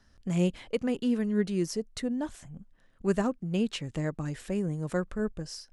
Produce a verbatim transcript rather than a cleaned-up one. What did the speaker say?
Nay, it may even reduce it to nothing, without nature thereby failing of her purpose.